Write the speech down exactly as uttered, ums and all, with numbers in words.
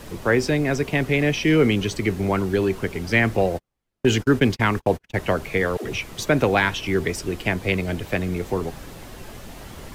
pricing as a campaign issue. I mean, just to give one really quick example, there's a group in town called Protect Our Care, which spent the last year basically campaigning on defending the Affordable